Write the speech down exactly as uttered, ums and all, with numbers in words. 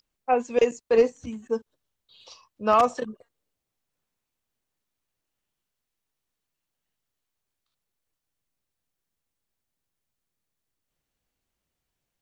Às vezes precisa. Nossa,